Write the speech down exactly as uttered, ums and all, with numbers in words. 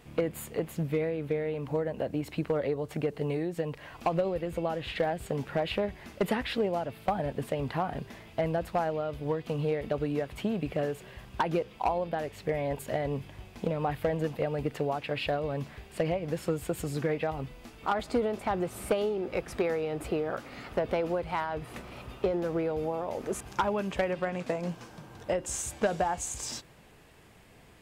It's, it's very, very important that these people are able to get the news, and although it is a lot of stress and pressure, it's actually a lot of fun at the same time. And that's why I love working here at W F T, because I get all of that experience, and you know, my friends and family get to watch our show and say, hey, this was, this was a great job. Our students have the same experience here that they would have in the real world. I wouldn't trade it for anything. It's the best